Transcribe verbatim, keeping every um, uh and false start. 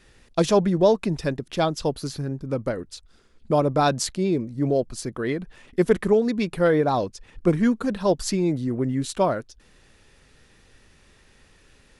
I shall be well content if chance helps us into the boat. Not a bad scheme, Eumolpus agreed, if it could only be carried out, but who could help seeing you when you start?